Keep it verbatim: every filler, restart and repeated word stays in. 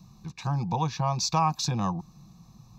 have turned bullish on stocks in a